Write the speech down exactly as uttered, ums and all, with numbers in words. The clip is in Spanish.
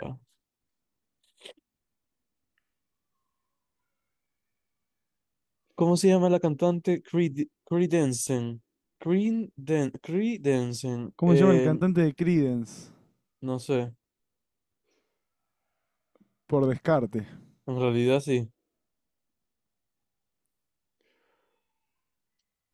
¿no? ¿Cómo se llama la cantante Creed, Creedence? Creeden- Creedence. ¿Cómo se llama el Eh, cantante de Creedence? no sé, Por descarte. en realidad sí.